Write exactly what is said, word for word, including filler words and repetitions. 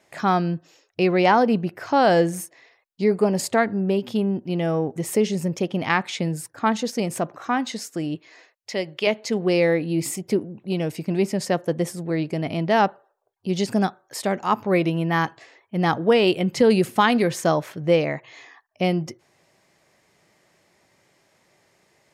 become a reality because you're going to start making, you know, decisions and taking actions consciously and subconsciously to get to where you see to, you know, if you convince yourself that this is where you're going to end up, you're just going to start operating in that, in that way until you find yourself there. And